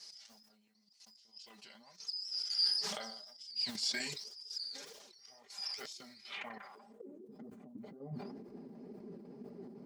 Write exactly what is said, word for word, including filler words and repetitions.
Also getting on. Uh, as you can see, the piston have